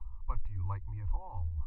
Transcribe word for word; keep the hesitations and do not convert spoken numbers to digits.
But do you like me at all?